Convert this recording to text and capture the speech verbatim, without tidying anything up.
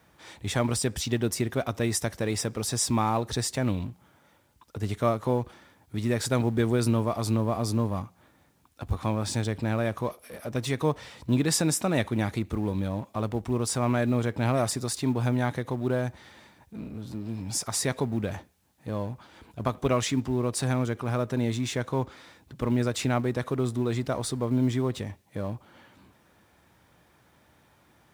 Když vám prostě přijde do církve ateista, který se prostě smál křesťanům a teď jako, jako vidíte, jak se tam objevuje znova a znova a znova. A pak vám vlastně řekne, hele, jako, a teď jako nikdy se nestane jako nějaký průlom, jo, ale po půl roce vám najednou řekne, hele, asi to s tím Bohem nějak jako bude, asi jako bude, jo. A pak po dalším půl roce jenom řekl, hele, ten Ježíš jako pro mě začíná být jako dost důležitá osoba v mém životě, jo.